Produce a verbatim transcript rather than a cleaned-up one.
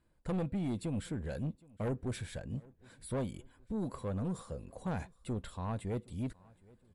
他们毕竟是人而不是神，所以不可能很快就察觉敌